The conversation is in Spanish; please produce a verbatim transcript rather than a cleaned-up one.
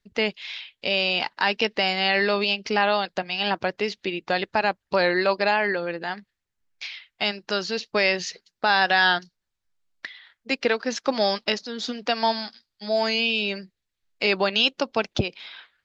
Te- eh, hay que tenerlo bien claro también en la parte espiritual y para poder lograrlo, ¿verdad? Entonces, pues, para, de, creo que es como, un- esto es un tema muy eh, bonito porque